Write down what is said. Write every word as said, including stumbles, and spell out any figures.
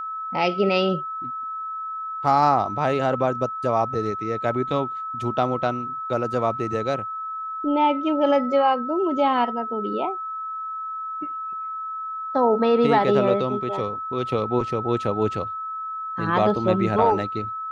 है कि नहीं? हाँ भाई, हर बार बत जवाब दे देती है, कभी तो झूठा मूठा गलत जवाब दे दिया कर। मैं क्यों गलत जवाब दूं? मुझे हारना थोड़ी है। तो मेरी ठीक है बारी है चलो, तुम वैसे क्या। पूछो पूछो पूछो पूछो पूछो। इस हाँ बार तो तुम्हें भी सुन लो। हराने की।